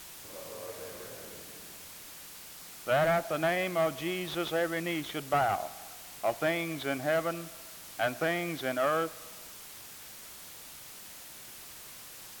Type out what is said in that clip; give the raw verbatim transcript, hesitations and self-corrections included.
that at the name of Jesus every knee should bow, of things in heaven and things in earth